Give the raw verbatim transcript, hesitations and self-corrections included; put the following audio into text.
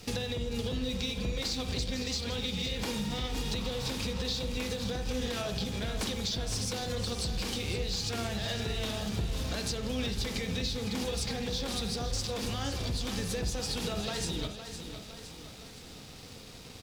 Deine Hinrunde gegen mich hab ich mir nicht mal gegeben. Ha? Digga, ich verkick dich in jedem Battle, ja. Gib mir Ernst, gib mich scheiße sein und trotzdem kicke ich dein Ende, ja. Alter Rule, ich ficke dich und du hast keine Chance. Du sagst laut nein und zu dir selbst hast du dann leise.